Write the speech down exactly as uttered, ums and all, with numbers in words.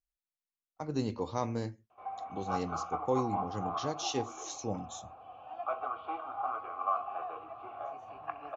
A gdy nie kochamy, doznajemy spokoju i możemy grzać się w słońcu.